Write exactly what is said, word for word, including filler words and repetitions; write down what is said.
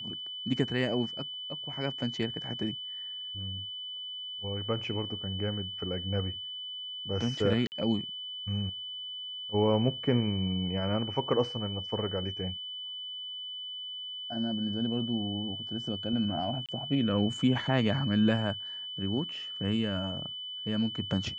دي كانت رايقه قوي، في أق- اقوى حاجه في بانشير كانت الحته دي. مم. وبانشي برضو كان جامد في الأجنبي بس. بانش رايق قوي. مم. هو ممكن، يعني أنا بفكر أصلا إن أتفرج عليه تاني. انا بالنسبه لي برضو كنت لسه بتكلم مع واحد صاحبي، لو في حاجه هعمل لها ريواتش فهي هي ممكن بانشي.